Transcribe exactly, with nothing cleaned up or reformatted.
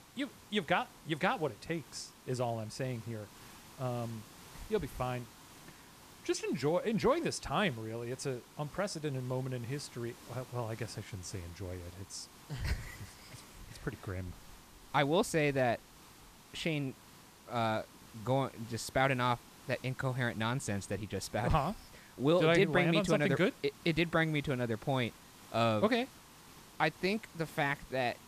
you you've got you've got what it takes. Is all I'm saying here. Um, you'll be fine. Just enjoy enjoy this time. Really, it's an unprecedented moment in history. Well, well, I guess I shouldn't say enjoy it. It's it's, it's pretty grim. I will say that Shane, uh, going just spouting off that incoherent nonsense that he just spouted. Uh-huh. Will did, did bring me to another. Good? It, it did bring me to another point. Of, okay. I think the fact that